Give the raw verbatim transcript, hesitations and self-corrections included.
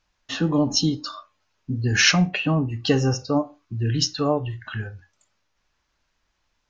Second titre de champion du Kazakhstan de l'histoire du club.